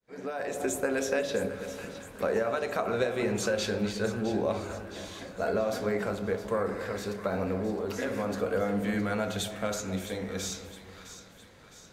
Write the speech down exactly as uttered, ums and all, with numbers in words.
It was like, it's the Stella session. But yeah, I've had a couple of Evian sessions, just water. Like last week I was a bit broke, I was just bang on the waters. Everyone's got their own view, man. I just personally think it's